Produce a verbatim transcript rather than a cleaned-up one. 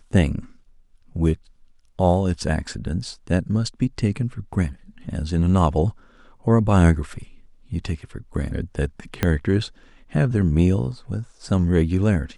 thing, with all its accidents that must be taken for granted, as in a novel or a biography. You take it for granted that the characters have their meals with some regularity.